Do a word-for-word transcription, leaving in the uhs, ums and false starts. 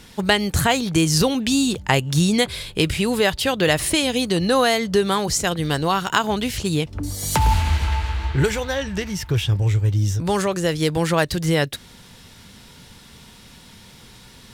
Urban Trail des zombies à Guînes et puis ouverture de la féerie de Noël demain au Cerf du Manoir à Rendu-Fliers. Le journal d'Élise Cochin. Bonjour Élise. Bonjour Xavier, bonjour à toutes et à tous.